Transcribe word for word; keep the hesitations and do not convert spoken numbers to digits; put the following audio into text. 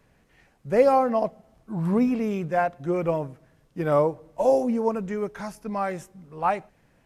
They are not really that good of, you know, oh, you want to do a customized life.